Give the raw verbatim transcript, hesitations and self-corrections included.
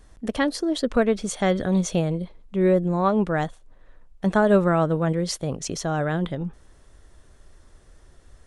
The counselor supported his head on his hand, drew a long breath, and thought over all the wondrous things he saw around him.